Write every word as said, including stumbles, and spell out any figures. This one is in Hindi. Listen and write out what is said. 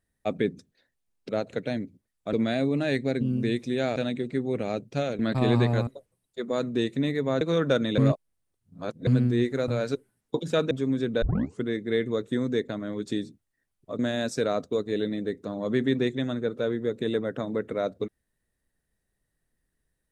स्थापित रात का टाइम। और तो मैं वो ना एक बार हम्म। देख लिया था ना, क्योंकि वो रात था, मैं हाँ अकेले देख रहा हाँ। था। उसके बाद देखने के बाद को डर नहीं हम्म। लगा। और जब मैं हम्म। देख रहा था ऐसे लोगों के साथ जो मुझे डर, फिर रिग्रेट हुआ क्यों देखा मैं वो चीज़। और मैं ऐसे रात को अकेले नहीं देखता हूँ, अभी भी देखने मन करता है, अभी भी अकेले बैठा हूँ, बट रात को